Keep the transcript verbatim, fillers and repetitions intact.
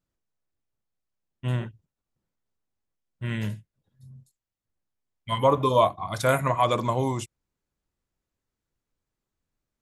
امم. امم. ما برضه عشان احنا ما حضرناهوش.